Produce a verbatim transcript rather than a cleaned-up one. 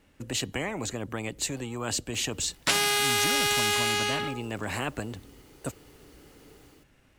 Bishop Barron was going to bring it to the U S bishops in June of twenty twenty, but that meeting never happened.